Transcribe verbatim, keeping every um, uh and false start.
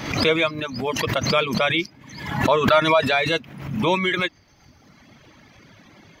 तभी हमने बोट को तत्काल उतारी और उतारने के बाद जायज़ा दो मिनट में